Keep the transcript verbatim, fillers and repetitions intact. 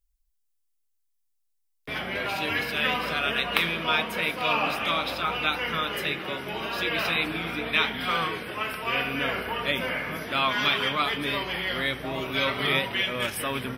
Giving my takeover, start shop dot com takeover, sugar shane music dot com. You already know. Hey, dog Mike the Rockman, Red Bull, we over here at uh, Soldier